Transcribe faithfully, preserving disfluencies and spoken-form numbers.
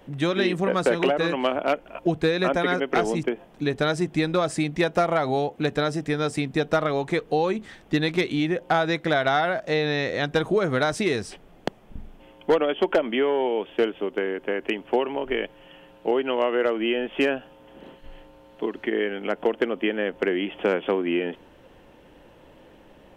Yo sí, leí información que claro, ustedes, nomás, ustedes le, están asist, le están asistiendo a Cintia Tarragó, le están asistiendo a Cintia Tarragó que hoy tiene que ir a declarar eh, ante el juez, ¿verdad? Así es. Bueno, eso cambió, Celso, te, te, te informo que hoy no va a haber audiencia porque la Corte no tiene prevista esa audiencia.